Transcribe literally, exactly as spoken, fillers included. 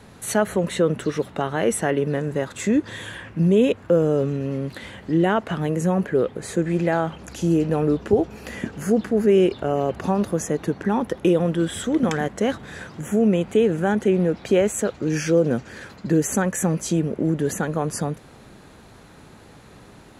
Ça fonctionne toujours pareil, ça a les mêmes vertus, mais euh, là par exemple celui-là qui est dans le pot, vous pouvez euh, prendre cette plante et en dessous dans la terre vous mettez vingt et une pièces jaunes de cinq centimes ou de cinquante centimes.